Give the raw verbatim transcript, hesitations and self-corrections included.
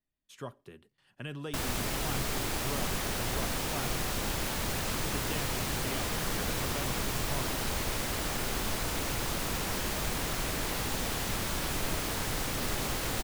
constructed, and had laid these plastic drugs and rough plastic to dampen the atmosphere to prevent it from harming.